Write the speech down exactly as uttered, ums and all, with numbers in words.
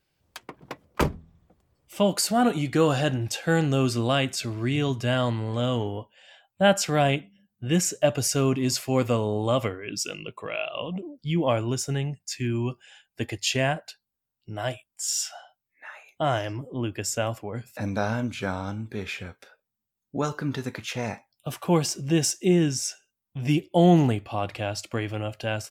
Folks, why don't you go ahead and turn those lights real down low? That's right, this episode is for the lovers in the crowd. You are listening to the Kachat Nights. I'm Lucas Southworth. And I'm John Bishop. Welcome to the Kachat. Of course, this is the only podcast brave enough to ask